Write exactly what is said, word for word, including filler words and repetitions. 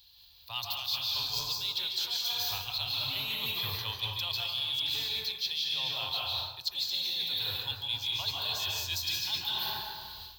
Fast fashion poses a major threat to the planet, and the aim of pure clothing dot I E is clearly to change all that. It's great to hear that there are companies like this assisting and